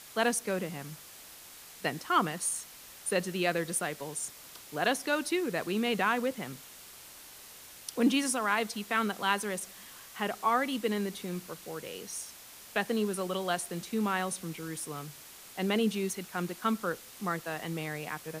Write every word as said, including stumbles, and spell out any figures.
Let us go to him." Then Thomas said to the other disciples, "Let us go too, that we may die with him." When Jesus arrived, he found that Lazarus had already been in the tomb for four days. Bethany was a little less than two miles from Jerusalem, and many Jews had come to comfort Martha and Mary after their